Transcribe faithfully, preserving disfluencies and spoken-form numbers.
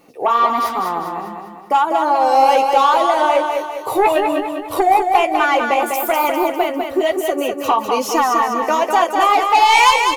ว่านะคะก็เลยก็เลยคุณผู้เป็น my best friend ผู้เป็นเพื่อนสนิทของดิฉันก็จะได้เป็น